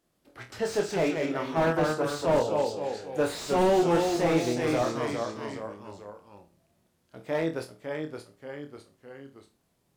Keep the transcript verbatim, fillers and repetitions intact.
participate in the harvest of souls. The soul we're saving is our own. Okay? This, okay, this, okay, this, okay, this.